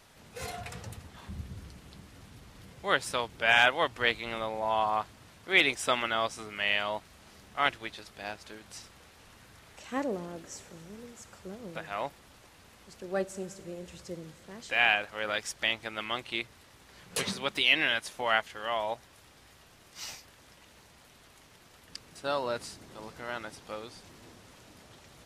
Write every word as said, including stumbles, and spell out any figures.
We're so bad. We're breaking the law. Reading someone else's mail. Aren't we just bastards? Catalogs for women's clothes. What the hell? Mister White seems to be interested in fashion. Dad, or like spanking the monkey. Which is what the internet's for after all. So let's go look around, I suppose.